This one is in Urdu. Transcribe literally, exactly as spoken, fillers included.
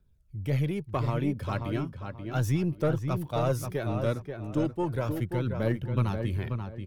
گہری پہاڑی گھاٹیاں عظیم تر قفقاز کے اندر ٹوپوگرافیکل بیلٹ بناتی ہیں۔